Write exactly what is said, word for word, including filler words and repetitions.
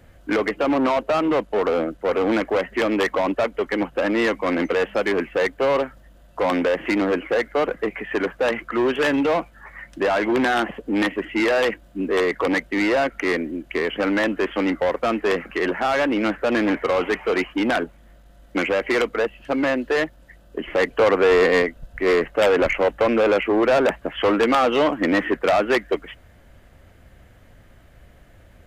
Lo que estamos notando por, por una cuestión de contacto que hemos tenido con empresarios del sector, con vecinos del sector, es que se lo está excluyendo de algunas necesidades de conectividad que, que realmente son importantes que las hagan y no están en el proyecto original. Me refiero precisamente al sector de que está de la rotonda de la Rural hasta Sol de Mayo, en ese trayecto que